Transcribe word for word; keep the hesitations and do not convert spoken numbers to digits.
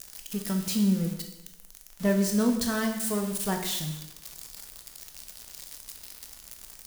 He continued, "There is no time for reflection.